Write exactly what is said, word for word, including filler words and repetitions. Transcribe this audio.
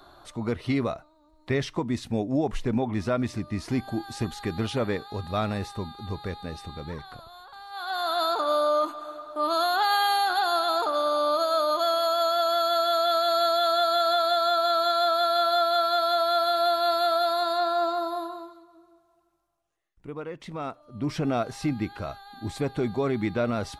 arhiva, teško bismo uopšte mogli zamisliti sliku srpske države od dvanaestog do petnaestog veka. Prema rečima Dušana Sindika, u Svetoj Gori bi danas